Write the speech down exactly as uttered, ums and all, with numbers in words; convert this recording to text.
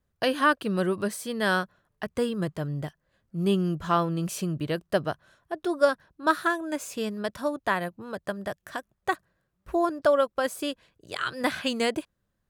ꯑꯩꯍꯥꯛꯀꯤ ꯃꯔꯨꯞ ꯑꯁꯤꯅ ꯑꯇꯩ ꯃꯇꯝꯗ ꯅꯤꯡꯐꯥꯎ ꯅꯤꯡꯁꯤꯡꯕꯤꯔꯛꯇꯕ ꯑꯗꯨꯒ ꯃꯍꯥꯛꯅ ꯁꯦꯟ ꯃꯊꯧ ꯇꯥꯔꯛꯄ ꯃꯇꯝꯗ ꯈꯛꯇ ꯐꯣꯟ ꯇꯧꯔꯛꯄ ꯑꯁꯤ ꯌꯥꯝꯅ ꯍꯩꯅꯗꯦ ꯫